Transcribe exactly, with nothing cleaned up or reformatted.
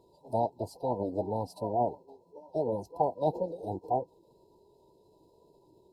that discovered the master right. It was part effort and part